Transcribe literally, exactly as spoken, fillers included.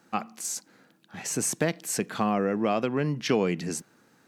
But I suspect Sakara rather enjoyed his